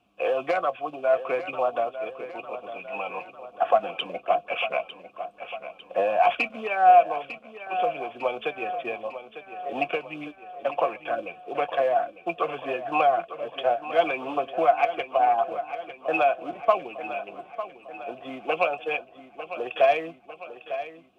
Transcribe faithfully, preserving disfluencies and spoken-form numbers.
Ghana for you are creating one that's a quick put for the human. I found them to make a frat. I think we are no human said yes, and you can be a correction. Over Kaya, put on the Zuma, Ghana, you must go at the bar, and I will forward. And the never said, the Kai,